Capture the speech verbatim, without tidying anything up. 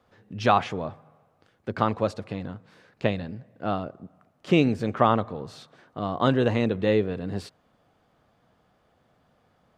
Joshua, the conquest of Cana, Canaan, uh, Kings and Chronicles, uh, under the hand of David and his